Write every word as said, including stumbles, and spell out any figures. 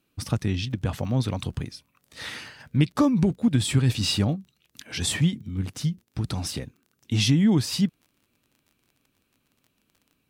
stratégie de performance de l'entreprise. Mais comme beaucoup de surefficients, je suis multipotentiel. Et j'ai eu aussi